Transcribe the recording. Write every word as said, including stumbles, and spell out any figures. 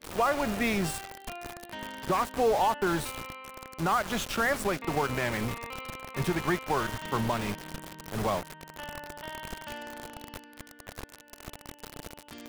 Why would these gospel authors not just translate the word mammon into the Greek word for money and wealth?